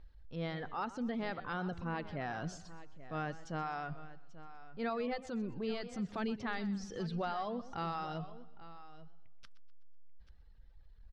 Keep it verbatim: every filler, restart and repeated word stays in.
and awesome to have on the podcast. But uh, you know, we had some we had some funny times as well. Uh,